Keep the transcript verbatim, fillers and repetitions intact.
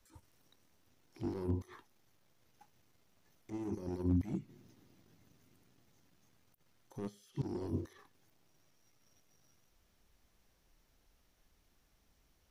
log A va log B, cos log